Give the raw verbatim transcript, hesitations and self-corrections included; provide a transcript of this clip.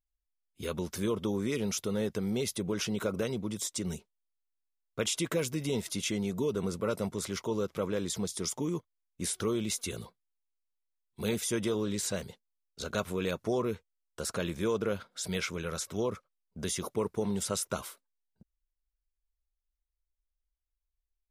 Я был твердо уверен, что на этом месте больше никогда не будет стены. Почти каждый день в течение года мы с братом после школы отправлялись в мастерскую и строили стену. Мы все делали сами. Закапывали опоры, таскали ведра, смешивали раствор. До сих пор помню состав.